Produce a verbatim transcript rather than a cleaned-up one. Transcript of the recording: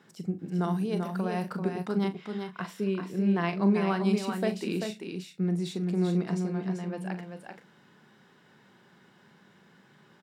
Nohy je nohy takové, je takové jakoby úplně, úplně asi, asi najomílanější fetiš, fetiš medzi všetkými ľuďmi asi máš najviac ak